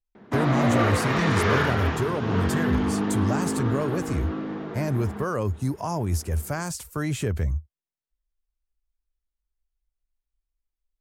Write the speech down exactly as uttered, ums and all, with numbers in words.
Their modular seating is made out of durable materials to last and grow with you. And with Burrow, you always get fast, free shipping.